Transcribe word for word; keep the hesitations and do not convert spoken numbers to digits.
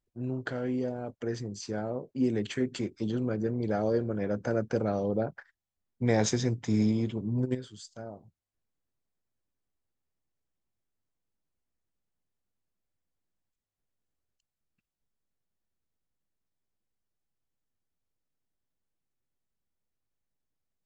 nunca había presenciado y el hecho de que ellos me hayan mirado de manera tan aterradora me hace sentir muy asustado.